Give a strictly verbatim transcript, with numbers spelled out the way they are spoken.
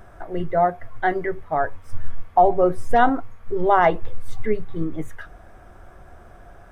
dark underparts, although some light streaking is common.